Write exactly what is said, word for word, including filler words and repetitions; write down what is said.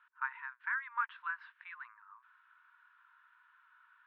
I have very much less feeling of